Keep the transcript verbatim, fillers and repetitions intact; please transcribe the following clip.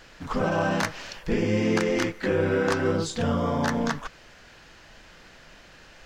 cry. Big girls don't